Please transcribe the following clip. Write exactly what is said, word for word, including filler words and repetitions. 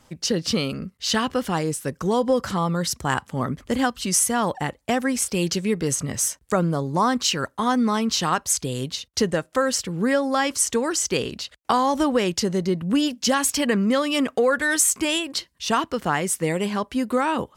Cha-ching. Shopify is the global commerce platform that helps you sell at every stage of your business. From the launch your online shop stage to the first real-life store stage, all the way to the did we just hit a million orders stage. Shopify's there to help you grow.